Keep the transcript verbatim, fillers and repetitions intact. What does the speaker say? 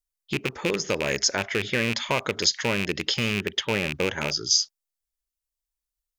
He proposed the lights after hearing talk of destroying the decaying Victorian boathouses.